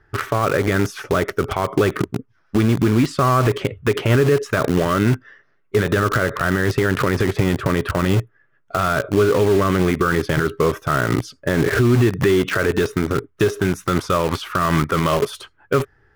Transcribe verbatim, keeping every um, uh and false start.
fought against like the pop, like when you, when we saw the ca- the candidates that won in the Democratic primaries here in twenty sixteen and twenty twenty uh, was overwhelmingly Bernie Sanders both times. And who did they try to distance distance themselves from the most? Of